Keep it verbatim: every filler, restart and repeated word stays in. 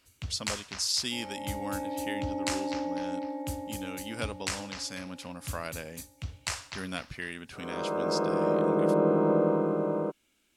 somebody could see that you weren't adhering to the rules of Lent. You know, you had a bologna sandwich on a Friday during that period between Ash Wednesday and Good Friday.